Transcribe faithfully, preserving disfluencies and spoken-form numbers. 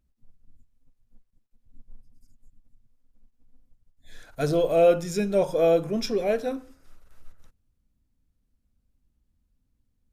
Also, äh, die sind noch äh, Grundschulalter?